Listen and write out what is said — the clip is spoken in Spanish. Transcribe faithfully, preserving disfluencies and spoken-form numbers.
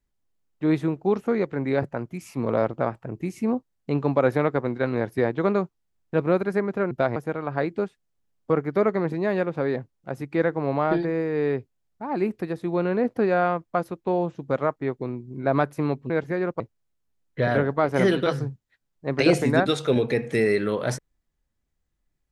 Yo hice un curso y aprendí bastantísimo, la verdad, bastantísimo, en comparación a lo que aprendí en la universidad. Yo cuando, en los primeros tres semestres de la universidad, pasé relajaditos, porque todo lo que me enseñaban ya lo sabía. Así que era como más Sí, de, ah, listo, ya soy bueno en esto, ya paso todo súper rápido, con la máxima universidad yo lo pasé. Pero ¿qué claro. pasa? Ese es el Empecé a, pe- cosa. Hay empecé a peinar. institutos como que te lo hacen